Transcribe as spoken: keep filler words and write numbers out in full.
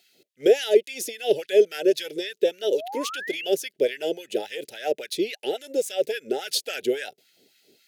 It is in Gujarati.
મેં આઈ.ટી.સી.ના હોટેલ મેનેજરને તેમના ઉત્કૃષ્ટ ત્રિમાસિક પરિણામો જાહેર થયા પછી આનંદ સાથે નાચતા જોયા.